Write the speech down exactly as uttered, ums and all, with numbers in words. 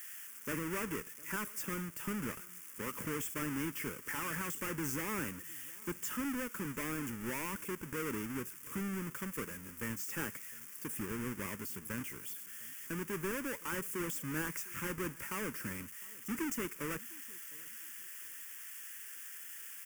Like a rugged, half-ton Tundra, workhorse by nature, powerhouse by design, the Tundra combines raw capability with premium comfort and advanced tech to fuel your wildest adventures. And with the available iForce Max hybrid powertrain, you can take electric